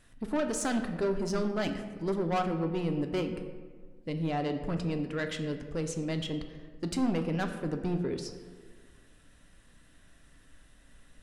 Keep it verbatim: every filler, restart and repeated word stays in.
Before the sun could go his own length, the little water will be in the big. Then he added, pointing in the direction of the place he mentioned, the two make enough for the beavers.